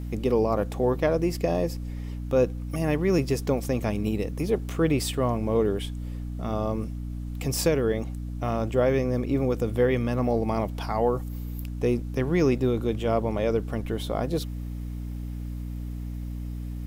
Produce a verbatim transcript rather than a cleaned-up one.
could get a lot of torque out of these guys, but man, I really just don't think I need it. These are pretty strong motors, um, considering uh, driving them even with a very minimal amount of power. They, they really do a good job on my other printer, so I just